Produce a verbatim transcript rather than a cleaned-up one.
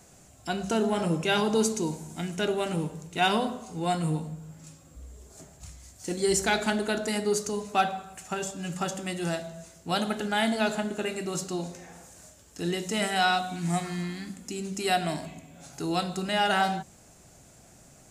अंतर वन हो। क्या हो दोस्तों? अंतर वन हो। क्या हो? वन हो। चलिए इसका खंड करते हैं दोस्तों। पार्ट फर्स्ट फर्स्ट में जो है वन बटा नाइन का खंड करेंगे दोस्तों। तो लेते हैं आप हम तीन तिया नौ, तो वन तो नहीं आ रहा,